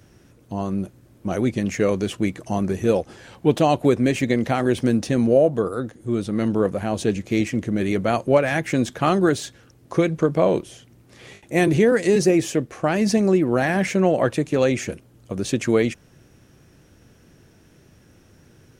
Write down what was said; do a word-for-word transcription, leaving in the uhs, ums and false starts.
on my weekend show this week on the Hill. We'll talk with Michigan Congressman Tim Walberg, who is a member of the House Education Committee, about what actions Congress could propose. And here is a surprisingly rational articulation of the situation.